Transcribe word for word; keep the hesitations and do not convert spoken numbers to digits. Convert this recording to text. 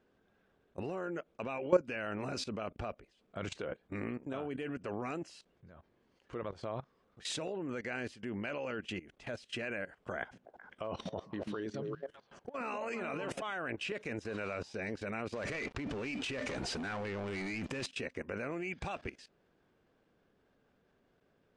Learn about wood there and less about puppies. Understood. Mm-hmm. No, uh, we did with the runts. No. Put them on the saw? We sold them to the guys who do metallurgy, test jet aircraft. Oh, you freeze them? Well, you know, they're firing chickens into those things, and I was like, hey, people eat chickens, and now we only eat this chicken, but they don't eat puppies.